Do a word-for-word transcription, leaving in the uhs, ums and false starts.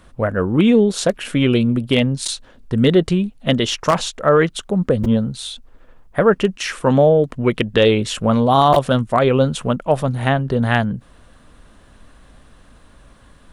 Where the real sex feeling begins, timidity and distrust are its companions. Heritage from old wicked days, when love and violence went often hand in hand.